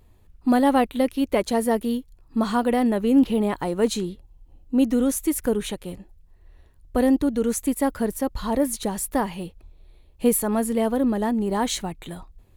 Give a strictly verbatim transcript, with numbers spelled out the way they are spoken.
मला वाटलं की त्याच्या जागी महागड्या नवीन घेण्याऐवजी मी दुरुस्तीच करू शकेन, परंतु दुरुस्तीचा खर्च फारच जास्त आहे हे समजल्यावर मला निराश वाटलं.